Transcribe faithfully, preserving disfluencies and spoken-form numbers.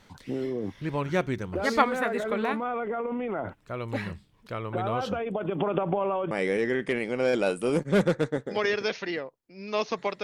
Λοιπόν, για πείτε μας. Για πάμε στα δύσκολα. Καλό μήνα. Καλό μήνα. Καλά τα είπατε πρώτα απ' όλα. My God, yo creo que ninguno de las dos. Morir de frío. No soporto